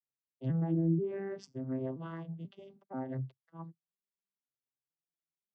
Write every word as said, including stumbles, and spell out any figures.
In later years, the rail line became part of the company.